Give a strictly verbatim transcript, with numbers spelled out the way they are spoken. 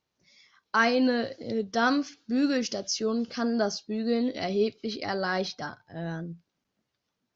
Eine äh, Dampfbügelstation kann das Bügeln erheblich erleichtern.